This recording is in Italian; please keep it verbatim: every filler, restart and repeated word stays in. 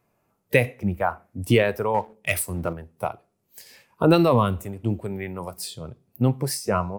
tecnica dietro è fondamentale. Andando avanti dunque nell'innovazione, non possiamo